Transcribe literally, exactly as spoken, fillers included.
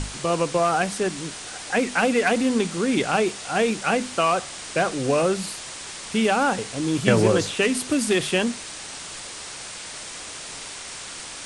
blah, blah, blah. I said, I, I, I didn't agree. I, I, I thought that was P I. I mean, he's yeah, in a chase position.